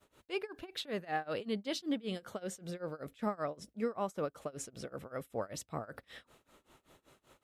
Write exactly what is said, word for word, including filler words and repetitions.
Bigger picture, though, in addition to being a close observer of Charles, you're also a close observer of Forest Park.